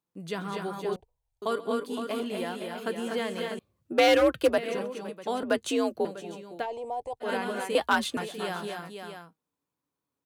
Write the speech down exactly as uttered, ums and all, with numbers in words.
جہاں وہ خود اور ان کی اہلیہ خدیجہ نے بیروٹ کے بچوں اور بچیوں کو تعلیمات قرآنی سے آشنا کیا۔